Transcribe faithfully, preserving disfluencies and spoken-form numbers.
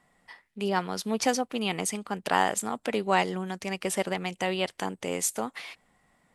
Digamos, muchas opiniones encontradas, ¿no? Pero igual uno tiene que ser de mente abierta ante esto